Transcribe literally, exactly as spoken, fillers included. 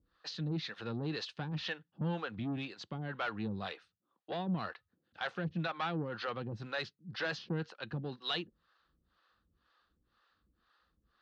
Destination for the latest fashion, home, and beauty inspired by real life. Walmart. I freshened up my wardrobe. I got some nice dress shirts, a couple light